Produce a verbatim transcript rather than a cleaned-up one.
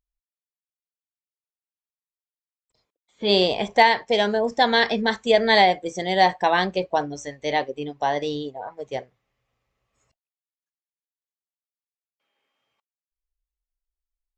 Sí, está, pero me gusta más, es más tierna la de Prisionero de Azkaban, que es cuando se entera que tiene un padrino, es muy tierna.